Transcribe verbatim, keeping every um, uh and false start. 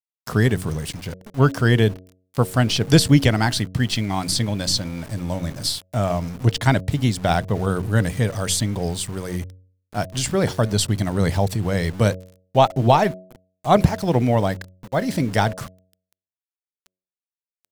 created for relationship. We're created for friendship. This weekend, I'm actually preaching on singleness and, and loneliness, um, which kind of piggies back, but we're, we're going to hit our singles really, uh, just really hard this week in a really healthy way. But why, why unpack a little more, like, why do you think God